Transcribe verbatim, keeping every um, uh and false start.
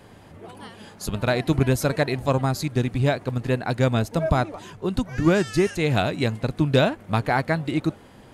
Sementara itu, berdasarkan informasi dari pihak Kementerian Agama setempat, untuk dua J C H yang tertunda maka akan diikut